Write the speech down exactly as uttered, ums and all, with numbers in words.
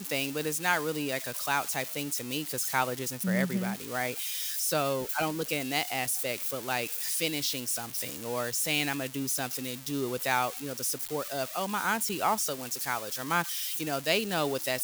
thing, but it's not really like a clout type thing to me because college isn't for Mm-hmm. everybody, right? So I don't look at it in that aspect, but like finishing something or saying I'm gonna do something and do it without, you know, the support of, oh, my auntie also went to college or my, you know, they know what that's